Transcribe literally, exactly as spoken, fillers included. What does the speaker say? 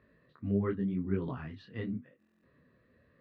more than you realize. And